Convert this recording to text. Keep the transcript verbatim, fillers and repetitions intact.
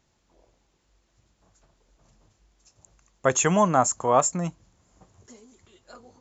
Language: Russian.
почему нас классный